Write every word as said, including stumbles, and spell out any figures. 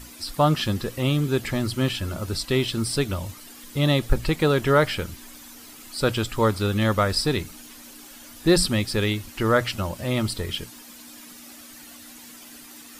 function to aim the transmission of the station's signal in a particular direction, such as towards a nearby city. This makes it a directional A M station.